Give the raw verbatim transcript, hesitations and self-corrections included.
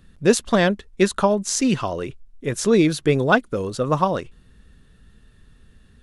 This plant is called sea holly, its leaves being like those of the holly.